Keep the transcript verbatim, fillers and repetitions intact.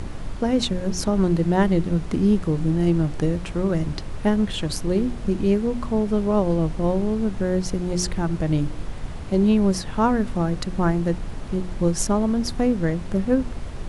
Pleasure someone demanded of the eagle the name of the truant. Anxiously, the eagle called the roll of all the birds in his company, and he was horrified to find that it was Solomon's favorite, the hoop.